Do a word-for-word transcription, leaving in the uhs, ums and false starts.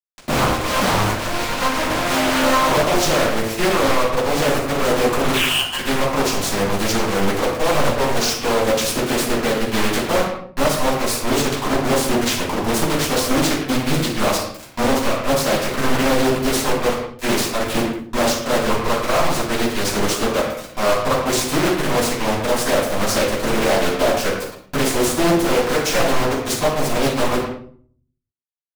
Первый продолжает выбрать круг к вопросам своему дежурного микрофона. Напомню, что на частоте сто пять и девять эф эм нас можно слышать круглосуточно. Круглосуточно слышать и видеть нас. Можно на сайте Крымрадио, где собран весь архив наш радиопрограмм. Заходите, если вы что-то а, пропустили, приносим вам трансляцию на сайте Крымрадио. Также присутствует крымчане, могут бесплатно звонить нам